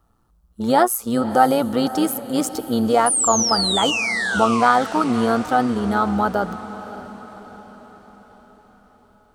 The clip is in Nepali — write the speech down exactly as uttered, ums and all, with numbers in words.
यस युद्धले ब्रिटिस इस्ट इन्डिया कम्पनीलाई बङ्गालको नियन्त्रण लिन मद्दत